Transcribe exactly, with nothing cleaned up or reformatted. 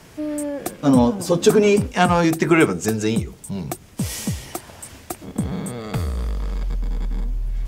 あの率直にあの言ってくれれば全然いいよ。うん。